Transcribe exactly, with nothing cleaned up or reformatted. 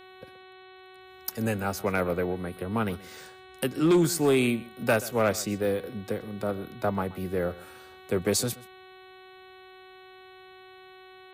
And then that's whenever they will make their money. It, loosely, that's what I see. The, the, that that might be their their business.